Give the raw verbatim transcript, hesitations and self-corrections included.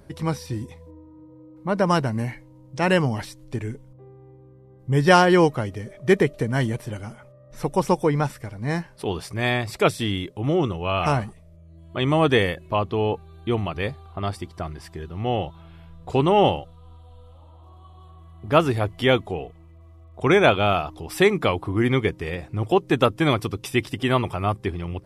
できますし、まだまだね、誰もが知ってるメジャー妖怪で出てきてない奴らがそこそこいますからね。そうですね。しかし思うのは、はい、まあ、今までパートよんまで話してきたんですけれども、このガズ百鬼夜行、これらがこう戦火をくぐり抜けて残ってたっていうのがちょっと奇跡的なのかなっていうふうに思っ